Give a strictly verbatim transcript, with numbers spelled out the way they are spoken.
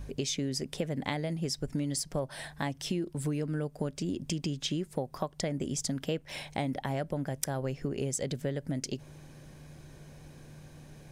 issues. Kevin Allen, he's with Municipal uh, Q Vuyomlokoti, D D G for Cocta in the Eastern Cape, and Ayabonga Tawe, who is a development